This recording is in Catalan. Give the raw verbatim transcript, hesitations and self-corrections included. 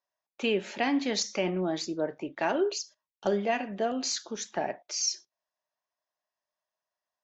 Té franges tènues i verticals al llarg dels costats.